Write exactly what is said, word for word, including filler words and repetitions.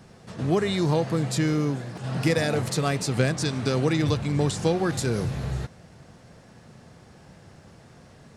What are you hoping to get out of tonight's event, and uh, what are you looking most forward to?